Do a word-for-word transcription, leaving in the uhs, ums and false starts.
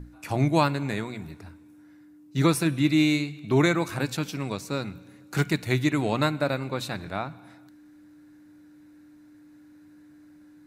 경고하는 내용입니다. 이것을 미리 노래로 가르쳐 주는 것은 그렇게 되기를 원한다라는 것이 아니라